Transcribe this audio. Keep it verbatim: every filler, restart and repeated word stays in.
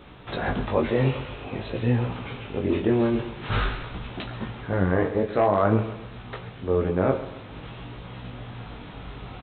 Do I have it plugged in? Yes, I do. What are you doing? Alright, it's on. Loading up.